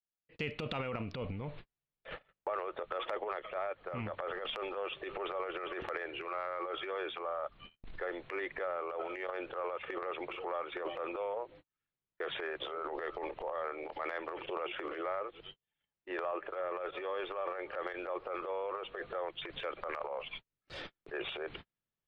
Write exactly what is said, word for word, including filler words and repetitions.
té tot a veure amb tot, no? Bueno, tot està connectat, el mm. que passa que són dos tipus de lesions diferents. Una lesió és la que implica la unió entre les fibres musculars i el tendó, que és el que anomenem ruptures fibrilars, i l'altra lesió és l'arrencament del tendó respecte a un sit cert en l'os. És,